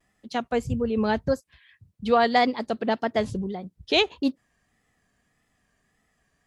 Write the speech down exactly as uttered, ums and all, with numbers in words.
capai seribu lima ratus jualan atau pendapatan sebulan. Okay.